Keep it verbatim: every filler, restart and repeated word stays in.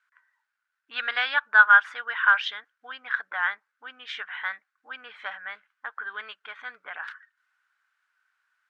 يملايق-d aɣersiw iḥercen, win ixeddɛen, win icebḥen, win ifehmen akked win ikkaten ddreɛ.